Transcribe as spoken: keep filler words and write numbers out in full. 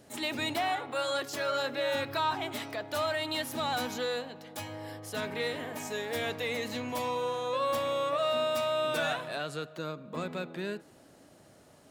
Если бы не было человека, который не сможет согреться этой зимой, да. Я за тобой по пятам.